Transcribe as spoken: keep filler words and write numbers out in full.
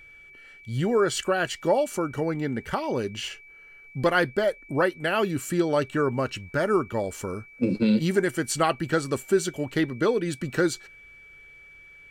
You were a scratch golfer going into college, but I bet right now you feel like you're a much better golfer, mm-hmm. even if it's not because of the physical capabilities, because